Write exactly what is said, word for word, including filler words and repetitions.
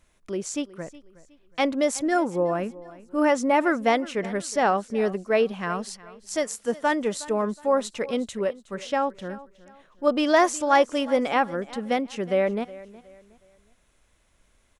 secret, and Miss Milroy, who has never ventured herself near the great house since the thunderstorm forced her into it for shelter, will be less likely than ever to venture there next.